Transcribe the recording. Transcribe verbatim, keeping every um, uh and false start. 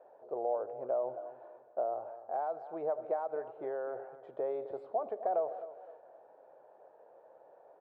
the Lord, you know. Uh, as we have gathered here today, just want to kind of